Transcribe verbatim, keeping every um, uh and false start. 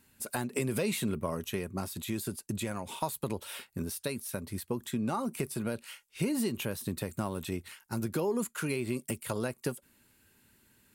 and Innovation Laboratory at Massachusetts General Hospital in the States. And he spoke to Niall Kitson about his interest in technology and the goal of creating a collective